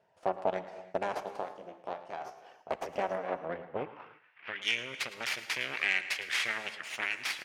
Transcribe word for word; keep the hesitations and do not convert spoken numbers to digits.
for putting the National Talking Geek podcast uh, together every week for you to listen to and to share with your friends.